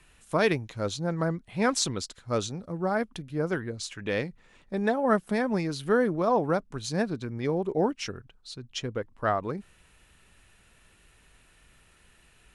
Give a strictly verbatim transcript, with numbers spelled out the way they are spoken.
fighting cousin and my handsomest cousin arrived together yesterday, and now our family is very well represented in the old orchard," said Chebec proudly.